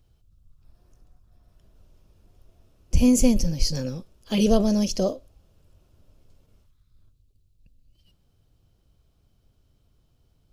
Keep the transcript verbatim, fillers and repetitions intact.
テンセントの人なの？アリババの人？